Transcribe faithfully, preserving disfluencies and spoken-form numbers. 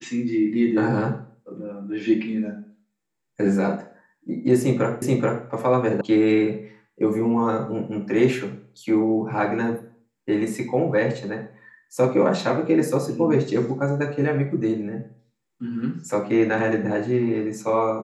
assim, de líder uhum. da, dos vikings, né? Exato. E, e assim, para assim, falar a verdade, que eu vi uma, um, um trecho que o Ragnar, ele se converte, né? Só que eu achava que ele só se convertia por causa daquele amigo dele, né? Uhum. Só que, na realidade, ele só